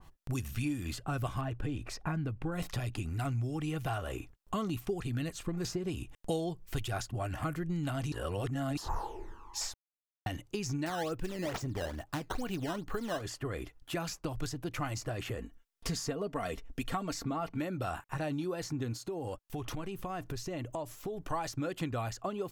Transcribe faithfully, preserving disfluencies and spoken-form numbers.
with views over high peaks and the breathtaking Nunwardia Valley. Only forty minutes from the city, all for just one hundred ninety dollars nights. And is now open in Essendon at twenty-one Primrose Street, just opposite the train station. To celebrate, become a Smart member at our new Essendon store for twenty-five percent off full price merchandise on your